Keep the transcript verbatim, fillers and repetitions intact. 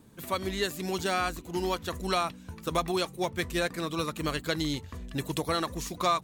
Familia zimoja hazikununua chakula sababu ya kuwa peke yake na dola za Kimarekani. Ni kutokana na kushuka